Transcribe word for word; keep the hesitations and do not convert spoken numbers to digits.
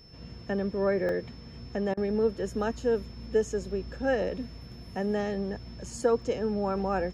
and embroidered, and then removed as much of this as we could, and then soaked it in warm water